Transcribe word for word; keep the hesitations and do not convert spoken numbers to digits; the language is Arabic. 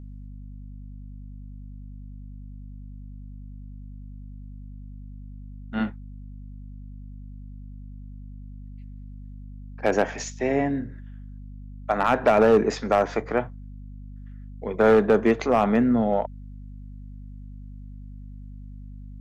إمم. كازاخستان، أنا عدّى عليّا الاسم ده على فكرة، وده ده بيطلع منّه